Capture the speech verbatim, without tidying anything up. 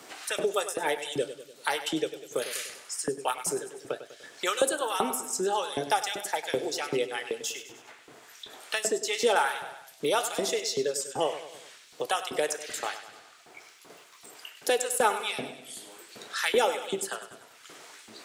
这部分是 I P 的 ，I P 的部分是网址的部分。有了这个网址之后呢，大家才可以互相连来连去。但是接下来你要传讯息的时候，我到底该怎么传？在这上面还要有一层